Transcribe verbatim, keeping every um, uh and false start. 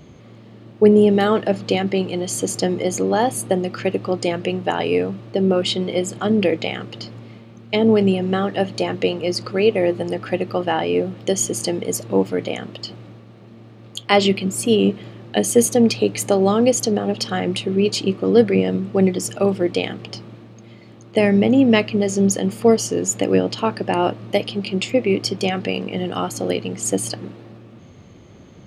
When the amount of damping in a system is less than the critical damping value, the motion is underdamped. And when the amount of damping is greater than the critical value, the system is overdamped. As you can see, a system takes the longest amount of time to reach equilibrium when it is overdamped. There are many mechanisms and forces that we will talk about that can contribute to damping in an oscillating system.